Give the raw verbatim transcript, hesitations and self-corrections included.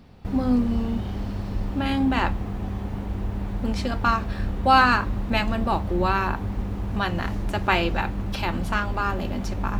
มึงแม่งแบบมึงเชื่อปะว่าแม็กมันบอกกูว่ามันอะจะไปแบบแคมป์สร้างบ้านอะไรกันใช่ปะ